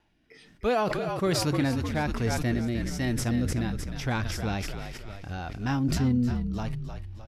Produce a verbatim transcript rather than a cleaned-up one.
But of course, looking at the track list, then it makes sense. I'm looking at tracks like uh, Mountain, like